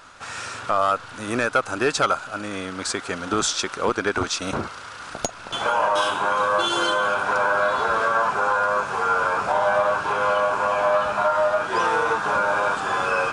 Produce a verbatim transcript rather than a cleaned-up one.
아 이네 다 단대차라 아니 믹스케 멘도스 책 어디에 도치